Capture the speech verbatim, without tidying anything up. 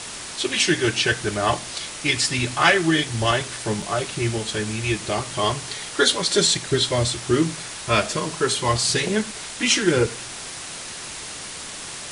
So be sure to go check them out. It's the iRig mic from I K multimedia dot com. Chris Voss tested, Chris Voss approved. Uh, tell him Chris Voss sent you. Be sure to